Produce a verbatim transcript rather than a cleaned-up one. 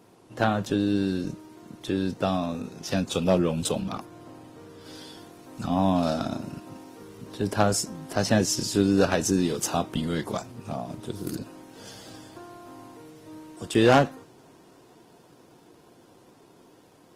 他就是就是到现在转到荣总嘛，然后呢就是他是他现在是就是还是有插鼻胃管啊，就是我觉得他